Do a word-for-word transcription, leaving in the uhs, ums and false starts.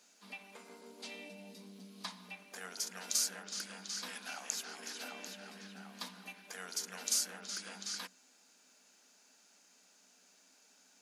There is no simply in-house music. There is no simply.